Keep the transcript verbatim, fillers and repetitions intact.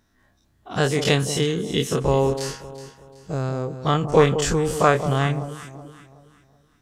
As you can see, it's about uh, one point two five nine